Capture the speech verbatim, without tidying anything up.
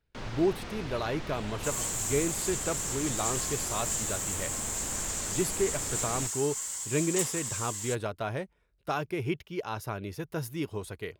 بوتھٹی لڑائی کا مشق گیند سے ٹپ ہوئی لانس کے ساتھ کی جاتی ہے، جس کے اختتام کو رنگنے سے ڈھانپ دیا جاتا ہے تاکہ ہٹ کی آسانی سے تصدیق ہو سکے۔